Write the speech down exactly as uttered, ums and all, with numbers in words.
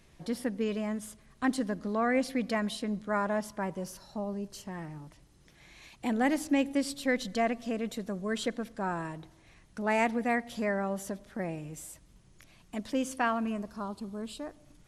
disobedience unto the glorious redemption brought us by this holy child. And let us make this church dedicated to the worship of God, glad with our carols of praise. And please follow me in the call to worship.